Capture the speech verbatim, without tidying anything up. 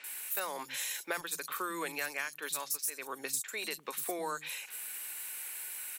film. Members of the crew and young actors also say they were mistreated before